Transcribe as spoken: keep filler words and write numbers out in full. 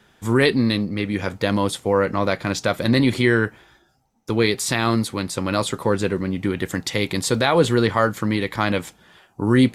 written and maybe you have demos for it and all that kind of stuff. And then you hear the way it sounds when someone else records it or when you do a different take. And so that was really hard for me to kind of re